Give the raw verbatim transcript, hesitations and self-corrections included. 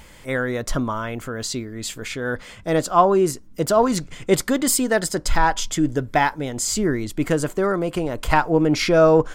area to mine for a series for sure. And it's always it's always it's good to see that it's attached to the Batman series, because if they were making a Catwoman show